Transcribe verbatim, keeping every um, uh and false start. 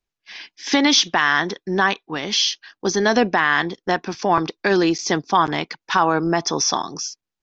Finnish band Nightwish was another band that performed early symphonic power metal songs.